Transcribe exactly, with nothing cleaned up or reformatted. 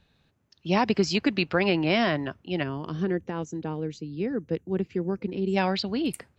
Yeah, because you could be bringing in, you know, a hundred thousand dollars a year, but what if you're working eighty hours a week?